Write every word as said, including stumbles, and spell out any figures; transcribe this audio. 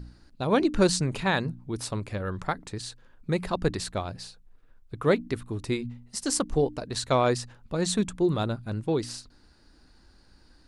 Now any person can, with some care and practice, make up a disguise. The great difficulty is to support that disguise by a suitable manner and voice.